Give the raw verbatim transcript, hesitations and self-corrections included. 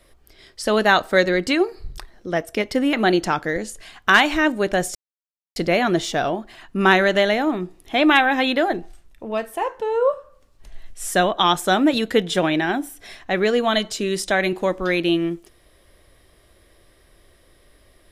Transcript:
So without further ado, let's get to the Money Talkers. I have with us today on the show, Mayra De Leon. Hey Mayra, how you doing? What's up, boo? So awesome that you could join us. I really wanted to start incorporating